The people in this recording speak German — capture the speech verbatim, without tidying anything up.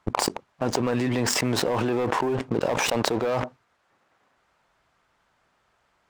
Also mein Lieblingsteam ist auch Liverpool, mit Abstand sogar.